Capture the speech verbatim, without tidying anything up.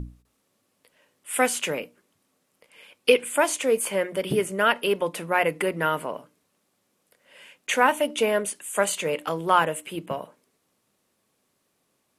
Frustrate. It frustrates him that he is not able to write a good novel. Traffic jams frustrate a lot of people.